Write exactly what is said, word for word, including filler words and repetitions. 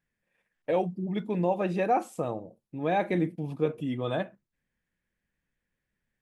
É o público nova geração. Não é aquele público antigo, né?